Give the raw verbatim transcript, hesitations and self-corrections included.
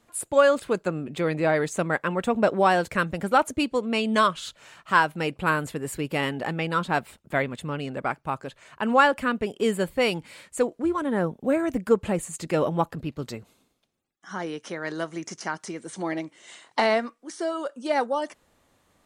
spoilt with them during the Irish summer, and we're talking about wild camping because lots of people may not have made plans for this weekend and may not have very much money in their back pocket, and wild camping is a thing. So we want to know, where are the good places to go and what can people do? Hiya, Ciara, lovely to chat to you this morning. Um, so yeah, wild